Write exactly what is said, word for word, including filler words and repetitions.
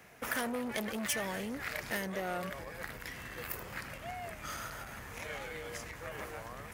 coming and enjoying, and uh,